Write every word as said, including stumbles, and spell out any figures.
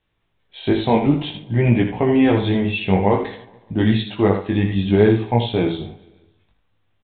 C'est sans doute l'une des premières émissions rock de l'histoire télévisuelle française.